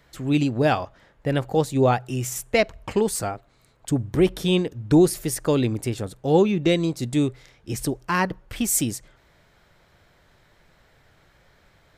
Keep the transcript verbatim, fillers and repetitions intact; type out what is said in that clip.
really well, then of course you are a step closer to breaking those physical limitations. All you then need to do is to add pieces